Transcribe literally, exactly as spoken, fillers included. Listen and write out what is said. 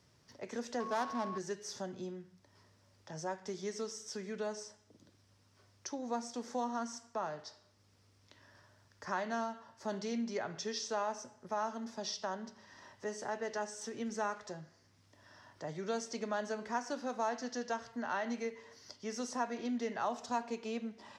ergriff der Satan Besitz von ihm. Da sagte Jesus zu Judas: Tu, was du vorhast, bald. Keiner von denen, die am Tisch saß, waren, verstand, weshalb er das zu ihm sagte. Da Judas die gemeinsame Kasse verwaltete, dachten einige, Jesus habe ihm den Auftrag gegeben,